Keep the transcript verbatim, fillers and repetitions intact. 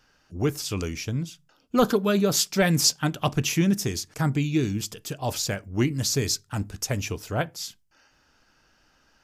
With solutions, look at where your strengths and opportunities can be used to offset weaknesses and potential threats.